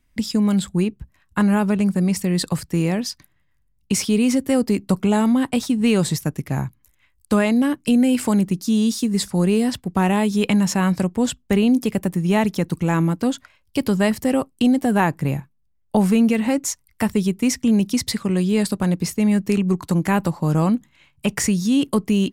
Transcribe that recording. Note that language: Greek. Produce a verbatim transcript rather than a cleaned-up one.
The Humans Weep, Unraveling the Mysteries of Tears, ισχυρίζεται ότι το κλάμα έχει δύο συστατικά. Το ένα είναι η φωνητική ήχη δυσφορίας που παράγει ένας άνθρωπος πριν και κατά τη διάρκεια του κλάματος και το δεύτερο είναι τα δάκρυα. Ο Wingerheads, καθηγητής κλινικής ψυχολογίας στο Πανεπιστήμιο Tilburg των Κάτω Χωρών, εξηγεί ότι